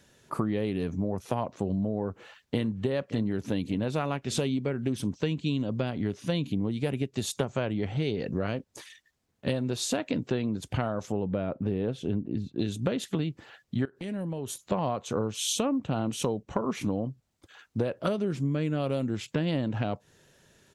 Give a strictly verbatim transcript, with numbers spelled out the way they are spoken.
creative, more thoughtful, more in-depth in your thinking. As I like to say, you better do some thinking about your thinking. Well, you got to get this stuff out of your head, right? And the second thing that's powerful about this and is, is basically your innermost thoughts are sometimes so personal that others may not understand how